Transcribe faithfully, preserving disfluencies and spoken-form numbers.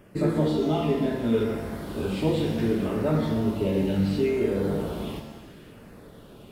Sa force de marge est même euh, chose que, par exemple, si on était allé danser euh,